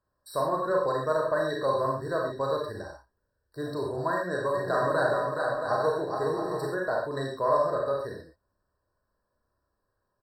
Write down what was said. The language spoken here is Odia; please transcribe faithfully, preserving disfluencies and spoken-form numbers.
ସମଗ୍ର ପରିବାର ପାଇଁ ଏକ ଗମ୍ଭୀର ବିପଦ ଥିଲା। କିନ୍ତୁ ହୁମାୟୁନ୍ ଏବଂ କାମରାନ ଆଗକୁ କେମିତି ଯିବେ ତାକୁ ନେଇ କଳହରତ ଥିଲେ।